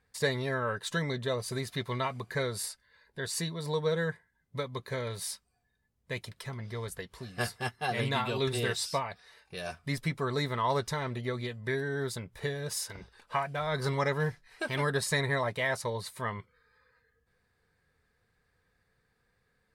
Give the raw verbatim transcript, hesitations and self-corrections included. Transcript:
saying you're extremely jealous of these people, not because their seat was a little better, but because they could come and go as they please and not lose piss. their spot. Yeah. These people are leaving all the time to go get beers and piss and hot dogs and whatever. And we're just standing here like assholes from